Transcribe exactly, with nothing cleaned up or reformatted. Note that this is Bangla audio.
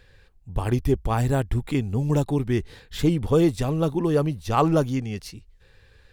বাড়িতে পায়রা ঢুকে নোংরা করবে সেই ভয়ে জানলাগুলোয় আমি জাল লাগিয়ে নিয়েছি।